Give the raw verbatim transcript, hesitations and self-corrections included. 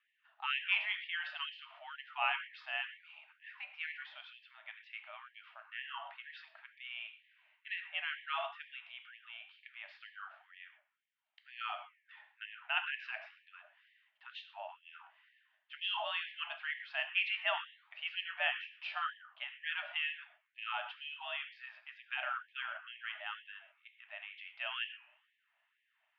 Uh, Adrian Peterson also forty-five percent. I think Deandre Swift's ultimately going to take over, but for now, Peterson could be, in a, in a relatively deeper league, he could be a starter for you. Um, not that sexy, but touches the ball. Yeah. Jamal Williams, one to three percent. A J Dillon, if he's on your bench, churn. Get rid of him. Uh, Jamal Williams is, is a better player to me right now than, than A J Dillon.